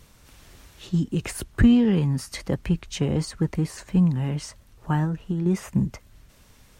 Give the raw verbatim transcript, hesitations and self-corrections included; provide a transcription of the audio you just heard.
He experienced the pictures with his fingers while he listened.